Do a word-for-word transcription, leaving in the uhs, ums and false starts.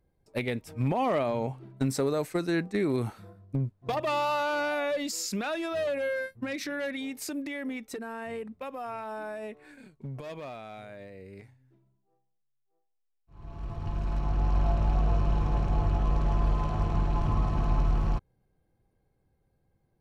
again tomorrow. And so without further ado, bye-bye. Smell you later. Make sure to eat some deer meat tonight. Bye-bye. Bye-bye.